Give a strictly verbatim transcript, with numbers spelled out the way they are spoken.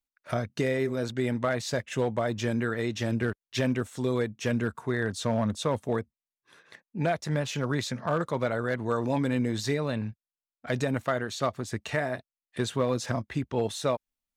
uh, gay, lesbian, bisexual, bigender, agender, gender fluid, gender queer, and so on and so forth. Not to mention a recent article that I read where a woman in New Zealand identified herself as a cat, as well as how people self